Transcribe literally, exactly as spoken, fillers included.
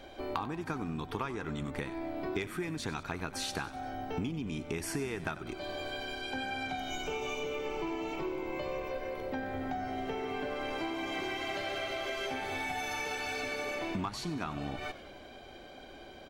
アメリカ軍のトライアルに向け エフエヌ 社が開発したミニミ エスエーダブリュー。 マシンガンを